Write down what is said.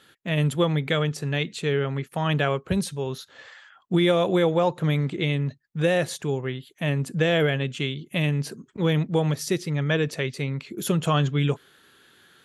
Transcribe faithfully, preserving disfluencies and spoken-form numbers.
And when we go into nature and we find our principles, we are we are welcoming in their story and their energy. And when when we're sitting and meditating, sometimes we look